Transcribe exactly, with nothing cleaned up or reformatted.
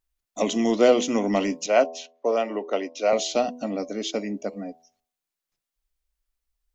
Els models normalitzats poden localitzar-se en l'adreça d'Internet.